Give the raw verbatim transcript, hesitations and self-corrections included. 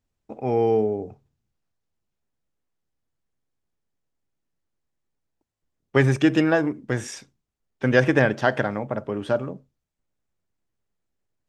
O, pues es que tiene las, pues tendrías que tener chakra, ¿no? Para poder usarlo.